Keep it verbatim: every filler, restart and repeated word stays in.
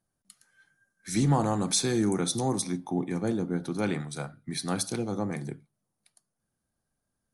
Viimane annab seejuures noorusliku ja väljapeetud välimuse, mis naistele väga meeldib.